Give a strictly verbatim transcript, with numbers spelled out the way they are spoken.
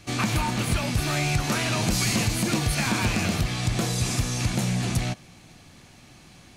I caught the soul train, ran over you two times.